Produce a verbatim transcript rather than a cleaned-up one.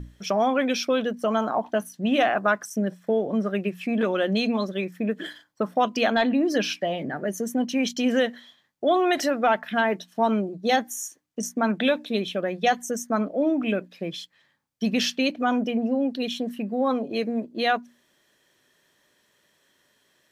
Genre geschuldet, sondern auch, dass wir Erwachsene vor unsere Gefühle oder neben unsere Gefühle sofort die Analyse stellen. Aber es ist natürlich diese Unmittelbarkeit von jetzt ist man glücklich oder jetzt ist man unglücklich. Die gesteht man den jugendlichen Figuren eben eher